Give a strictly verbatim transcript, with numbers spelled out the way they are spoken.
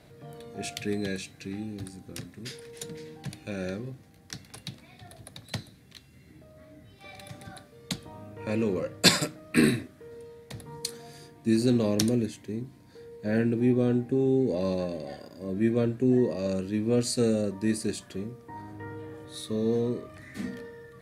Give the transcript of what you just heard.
string st is equal to have hello world. This is a normal string, and we want to uh, we want to uh, reverse uh, this string. So